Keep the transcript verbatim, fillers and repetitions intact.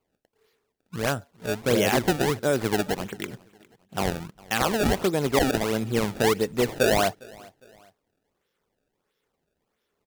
Yeah, but yeah, I think that was a really good interview. Um, and I'm also going to go on a limb here and say that this, uh,